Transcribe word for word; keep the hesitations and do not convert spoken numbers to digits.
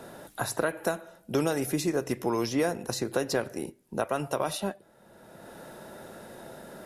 Es tracta d'un edifici de tipologia de ciutat-jardí, de planta baixa.